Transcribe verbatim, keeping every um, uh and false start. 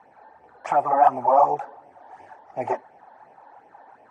travel around the world. I get